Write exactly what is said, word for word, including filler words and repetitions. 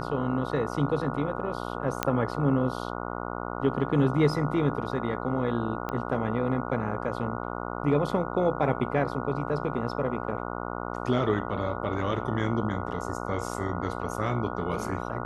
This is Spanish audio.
son, no sé, cinco centímetros hasta máximo unos, yo creo que unos diez centímetros sería como el, el tamaño de una empanada acá. Son, digamos, son como para picar, son cositas pequeñas para picar. Claro, y para, para llevar comiendo mientras estás eh, desplazándote o así. Exacto.